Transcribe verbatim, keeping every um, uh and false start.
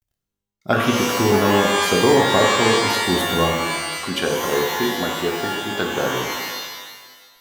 Архитектурное, садово-парковое искусство, включая проекты, макеты и так далее.